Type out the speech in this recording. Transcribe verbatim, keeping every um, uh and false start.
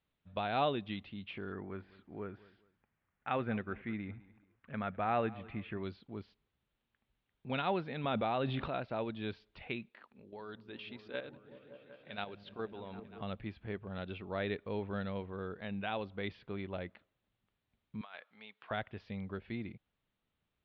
biology teacher was was I was into graffiti, and my biology teacher was was when I was in my biology class, I would just take words that she said and I would scribble them on a piece of paper and I just write it over and over, and that was basically like my me practicing graffiti.